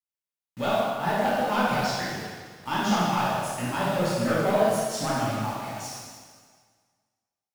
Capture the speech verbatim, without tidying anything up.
Well, I've got the podcast for you. I'm Sean Piles, and I host NerdWallet's Smart Money Podcast.